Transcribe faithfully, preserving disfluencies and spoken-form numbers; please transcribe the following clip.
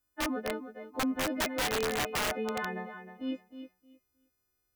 മുതൽ കുണ്ടറയ്ക്ക് വരെയുള്ള പാതയിലാണ് ഈ